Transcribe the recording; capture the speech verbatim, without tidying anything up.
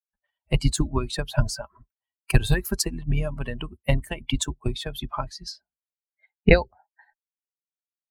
at de to workshops hang sammen. Kan du så ikke fortælle lidt mere om, hvordan du angreb de to workshops i praksis? Jo.